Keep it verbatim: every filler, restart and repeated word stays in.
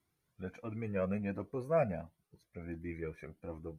"Lecz odmieniony nie do poznania!" usprawiedliwiał się prawdą.